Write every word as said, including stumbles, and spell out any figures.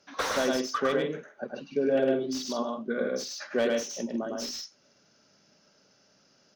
size credit, particularly small birds, rats, and mice.